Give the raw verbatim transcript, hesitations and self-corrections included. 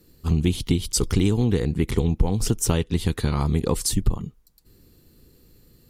waren wichtig zur Klärung der Entwicklung bronzezeitlicher Keramik auf Zypern.